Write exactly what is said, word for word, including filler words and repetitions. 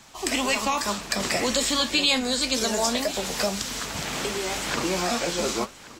I'm gonna wake up come, come, come. with the Filipino music in the morning. Yeah.